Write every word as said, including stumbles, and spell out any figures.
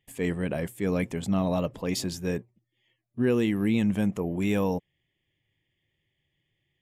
favorite. I feel like there's not a lot of places that really reinvent the wheel.